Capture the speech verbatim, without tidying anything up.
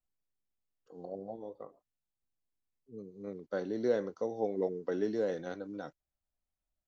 อ๋อก็อืมอืมไปเรื่อยๆมันก็คงลงไปเรื่อยๆนะน้ำหนัก